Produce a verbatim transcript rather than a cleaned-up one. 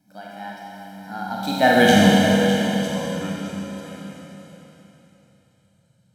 Like that. Uh, I'll keep that original.